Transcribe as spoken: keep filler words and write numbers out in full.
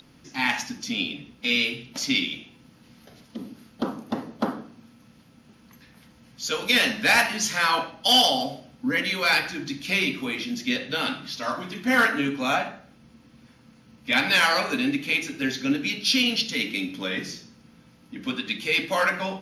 astatine, A T. So again, that is how all radioactive decay equations get done. You start with your parent nuclide, got an arrow that indicates that there's going to be a change taking place. You put the decay particle